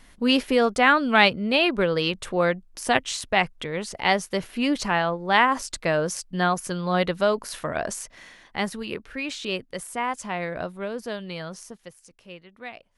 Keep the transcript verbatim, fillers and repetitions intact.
We feel downright neighborly toward such specters as the futile last ghost Nelson Lloyd evokes for us, as we appreciate the satire of Rose O'Neill's sophisticated wraith.